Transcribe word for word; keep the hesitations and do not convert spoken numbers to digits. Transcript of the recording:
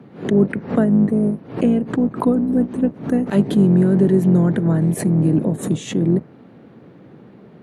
Port बंद है, airport कौन बंद रखता है? I came here, there is not one single official